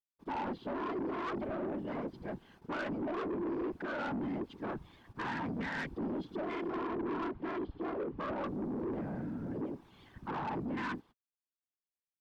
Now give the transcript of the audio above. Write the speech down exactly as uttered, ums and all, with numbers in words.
Пошла дружечка, мандрівничка, а як іще рано, та ще й погуляє, а я